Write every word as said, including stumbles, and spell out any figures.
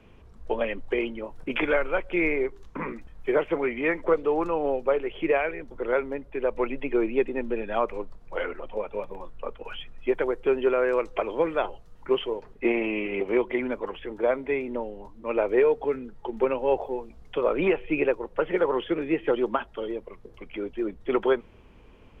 pongan empeño, y que la verdad es que fijarse muy bien cuando uno va a elegir a alguien, porque realmente la política hoy día tiene envenenado a todo el pueblo, a todo, a todo, a todo, a todo. Y esta cuestión yo la veo para los dos lados. Incluso eh, veo que hay una corrupción grande y no no la veo con, con buenos ojos. Todavía sigue la corrupción. Parece que la corrupción hoy día se abrió más todavía, porque, porque te, te lo pueden